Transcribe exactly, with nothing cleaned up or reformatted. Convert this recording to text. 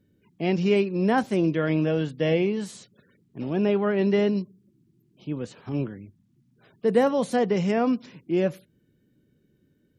And he ate nothing during those days, and when they were ended, he was hungry. The devil said to him, If